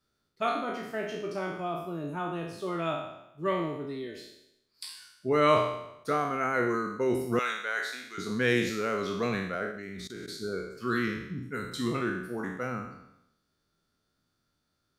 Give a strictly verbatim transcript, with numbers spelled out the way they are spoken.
Talk about your friendship with Tom Coughlin and how that's sort of grown over the years. Well, Tom and I were both running backs. He was amazed that I was a running back, being six foot three, you know, two hundred forty pounds.